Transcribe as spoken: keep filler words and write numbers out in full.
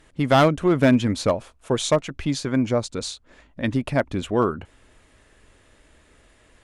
He vowed to avenge himself for such a piece of injustice, and he kept his word.